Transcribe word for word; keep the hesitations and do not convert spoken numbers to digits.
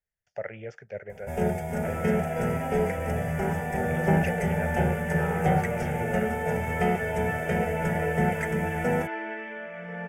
parrillas que te arriendan. No es mucha caminata, es más un lugar.